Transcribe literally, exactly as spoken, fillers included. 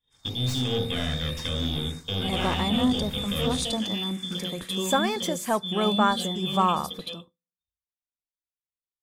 Er war einer der vom Vorstand ernannten Direktoren. Scientists help robots evolve.